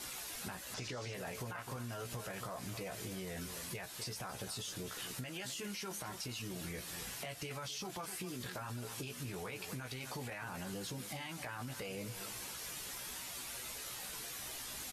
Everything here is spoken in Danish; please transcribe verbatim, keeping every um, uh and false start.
Nej, det gjorde vi heller ikke. Hun var kun med på balkongen der i, øh, ja, til start og til slut. Men jeg synes jo faktisk, Julie, at det var super fint rammet ind jo, ikke? Når det kunne være anderledes. Hun er en gammel dame.